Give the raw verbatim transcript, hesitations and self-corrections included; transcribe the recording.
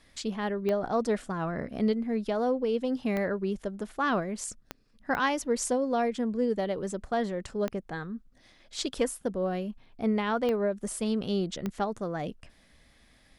She had a real elderflower, and in her yellow waving hair a wreath of the flowers. Her eyes were so large and blue that it was a pleasure to look at them. She kissed the boy, and now they were of the same age and felt alike.